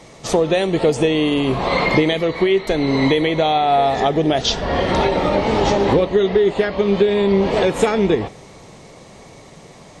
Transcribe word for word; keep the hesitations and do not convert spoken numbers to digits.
For them, because they they never quit and they made a, a good match. What will be happened in at Sunday?